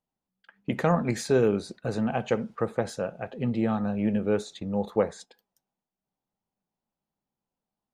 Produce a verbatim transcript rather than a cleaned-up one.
He currently serves as an adjunct professor at Indiana University Northwest.